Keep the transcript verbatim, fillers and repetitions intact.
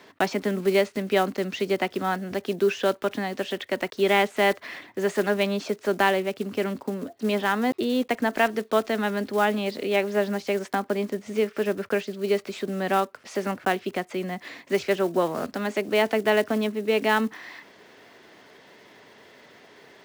właśnie tym dwudziestym piątym przyjdzie taki moment na taki dłuższy odpoczynek, troszeczkę taki reset, zastanowienie się co dalej, w jakim kierunku zmierzamy i tak naprawdę potem ewentualnie, jak w zależności jak zostaną podjęte decyzje, żeby wkroczyć dwudziesty siódmy rok, sezon kwalifikacyjny ze świeżą głową. Natomiast jakby ja tak daleko nie wybiegam,